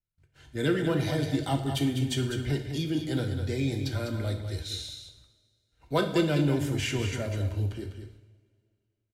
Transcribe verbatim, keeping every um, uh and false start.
that everyone has the opportunity to repent even in a day and time like this. One thing I know for sure, Traveling Pulpit,